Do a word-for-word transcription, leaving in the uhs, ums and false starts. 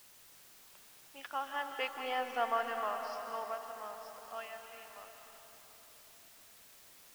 میخواهند بگویند زمان ماست، نوبت ماست، آینده ماست.